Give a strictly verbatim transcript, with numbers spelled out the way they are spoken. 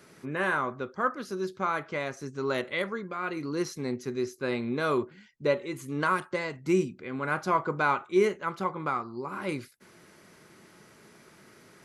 Now, the purpose of this podcast is to let everybody listening to this thing know that it's not that deep. And when I talk about it, I'm talking about life.